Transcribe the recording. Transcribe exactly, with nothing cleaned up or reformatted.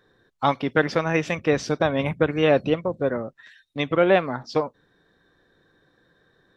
Aunque hay personas dicen que eso también es pérdida de tiempo, pero no hay problema. So-